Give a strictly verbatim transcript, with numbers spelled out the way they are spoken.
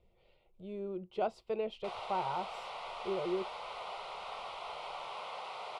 you just finished a class, you know, you